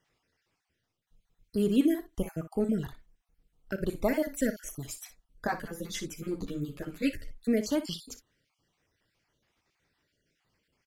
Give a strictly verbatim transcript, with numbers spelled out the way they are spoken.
Ирина Трава-Кумар. Обретая целостность. Как разрешить внутренний конфликт и начать жить.